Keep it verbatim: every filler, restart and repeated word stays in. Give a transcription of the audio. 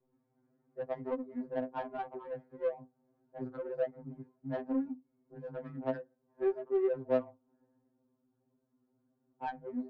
Then I'm going to use that I'm not going to feel as good as I can be mentally, physically, but physically as well. I'm going to